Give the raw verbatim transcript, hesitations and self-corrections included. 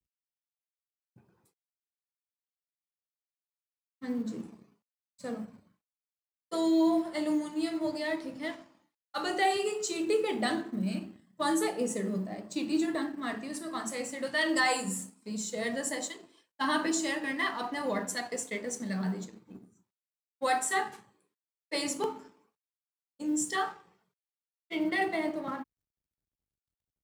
हाँ जी, चलो। तो एल्युमिनियम हो गया, ठीक है। अब बताइए कि चींटी के डंक में कौन सा एसिड होता है? चींटी जो डंक मारती है उसमें कौन सा एसिड होता है? And guys please share the session. कहाँ पे शेयर करना है? अपने व्हाट्सएप के स्टेटस में लगा दीजिए please. WhatsApp, Facebook, Insta, Tinder पे है तो वहाँ